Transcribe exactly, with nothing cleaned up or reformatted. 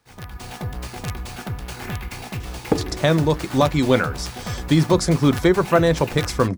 ten lucky winners. These books include favorite financial picks from